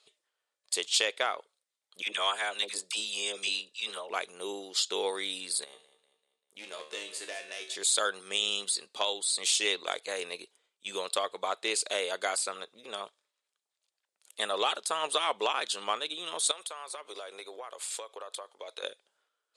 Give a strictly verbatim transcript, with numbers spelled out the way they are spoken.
to check out. You know, I have niggas D M me, you know, like news stories and, you know, things of that nature, certain memes and posts and shit. Like, hey, nigga, you gonna talk about this? Hey, I got something, you know. And a lot of times I oblige them, my nigga. You know, sometimes I'll be like, nigga, why the fuck would I talk about that?